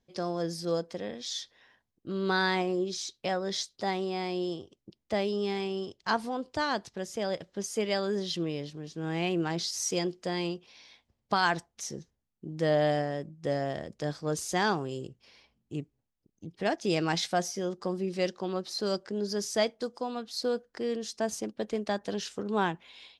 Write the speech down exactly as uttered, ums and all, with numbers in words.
Então as outras, mas elas têm, têm à vontade para ser, para ser elas mesmas, não é? E mais se sentem parte da, da, da relação e, e, e pronto, e é mais fácil conviver com uma pessoa que nos aceita do que com uma pessoa que nos está sempre a tentar transformar.